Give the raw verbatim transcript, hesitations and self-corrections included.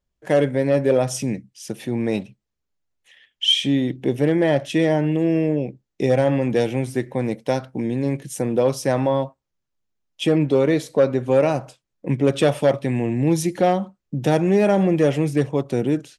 care venea de la sine, să fiu medic. Și pe vremea aceea nu eram îndeajuns de conectat cu mine încât să-mi dau seama ce îmi doresc cu adevărat. Îmi plăcea foarte mult muzica, dar nu eram îndeajuns de hotărât